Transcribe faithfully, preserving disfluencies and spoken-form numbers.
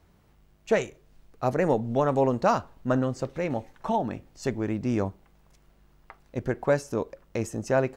Cioè, avremo buona volontà, ma non sapremo come seguire Dio. E per questo è essenziale